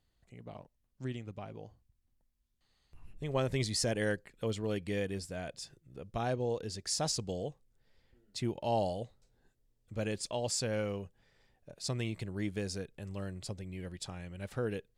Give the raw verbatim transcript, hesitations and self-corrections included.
thinking about reading the Bible. I think one of the things you said, Eric, that was really good is that the Bible is accessible to all, but it's also something you can revisit and learn something new every time. And I've heard it